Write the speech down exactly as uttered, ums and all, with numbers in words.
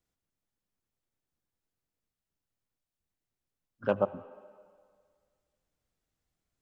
Dạ vâng.